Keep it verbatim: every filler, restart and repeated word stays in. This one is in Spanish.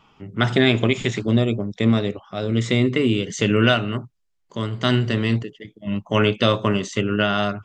más que nada en colegio secundario con el tema de los adolescentes y el celular, ¿no? Constantemente estoy con- conectado con el celular,